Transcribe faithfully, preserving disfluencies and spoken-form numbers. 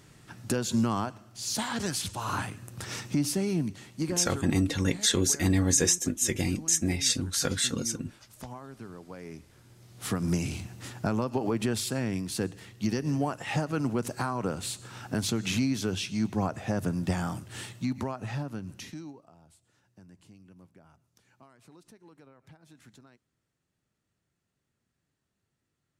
does not satisfy. He's saying you guys of an intellectual's inner resistance against National Socialism. Farther away from me. I love what we just sang. Said you didn't want heaven without us, and so Jesus, you brought heaven down. You brought heaven to us and the kingdom of God. All right, so let's take a look at our passage for tonight.